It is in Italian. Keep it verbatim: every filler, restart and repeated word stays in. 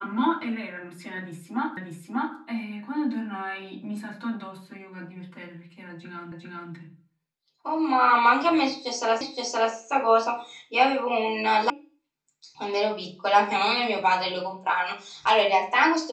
mamma e lei era emozionatissima, emozionatissima, e quando tornai mi saltò addosso Yoga divertente perché era gigante, gigante. Oh mamma, anche a me è successa la, è successa la stessa cosa. Io avevo un... quando ero piccola, mia mamma e mio padre lo comprarono. Allora in realtà questo